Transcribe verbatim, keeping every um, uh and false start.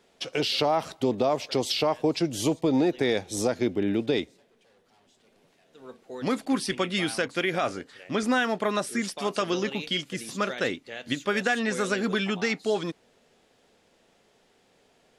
Шах додав, що США хочуть зупинити загибель людей. Ми в курсі подій у секторі Гази. Ми знаємо про насильство та велику кількість смертей. Відповідальність за загибель людей повністю